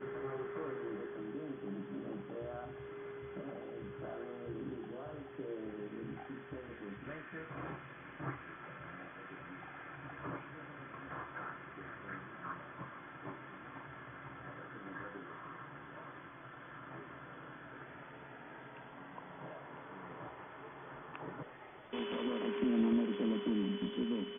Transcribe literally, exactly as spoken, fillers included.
médico independiente, o sea, eh, sale igual que todos los meses. Aquí en América Latina,